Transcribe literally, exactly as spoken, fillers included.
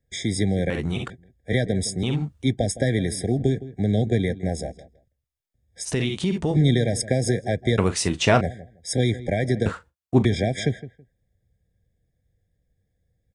зимой родник, рядом с ним и поставили срубы много лет назад. Старики помнили рассказы о первых сельчанах, своих прадедах, убежавших